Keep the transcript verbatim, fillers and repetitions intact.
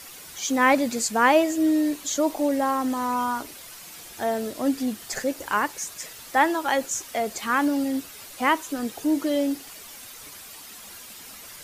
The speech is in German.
Schneide des Weisen, Schokolama ähm, und die Trickaxt. Dann noch als äh, Tarnungen Herzen und Kugeln.